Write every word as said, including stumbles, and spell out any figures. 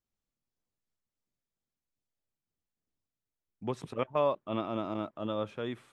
بص بصراحة، أنا أنا أنا أنا شايف